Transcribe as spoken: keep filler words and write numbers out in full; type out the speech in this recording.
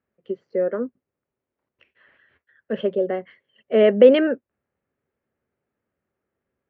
istiyorum. O şekilde. Eee, benim